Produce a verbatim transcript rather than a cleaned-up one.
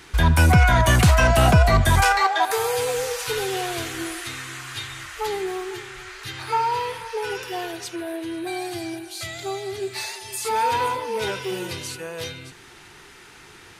Tell me a princess.